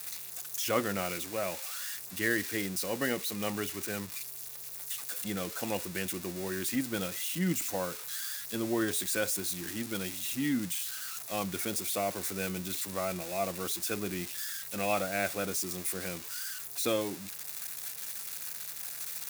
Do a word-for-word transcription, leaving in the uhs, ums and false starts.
juggernaut as well, Gary Payton. So I'll bring up some numbers with him, you know, coming off the bench with the Warriors. He's been a huge part in the Warriors' success this year. He's been a huge um, defensive stopper for them and just providing a lot of versatility and a lot of athleticism for him. So